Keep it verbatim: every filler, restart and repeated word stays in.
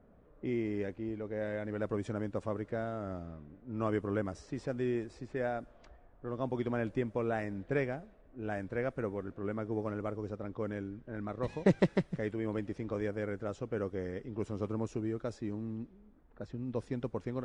y aquí lo que a nivel de aprovisionamiento a fábrica no había problemas. Sí se, han de, sí se ha prolongado un poquito más en el tiempo la entrega, la entrega, pero por el problema que hubo con el barco que se atrancó en el, en el Mar Rojo, que ahí tuvimos veinticinco días de retraso, pero que incluso nosotros hemos subido casi un casi un doscientos por ciento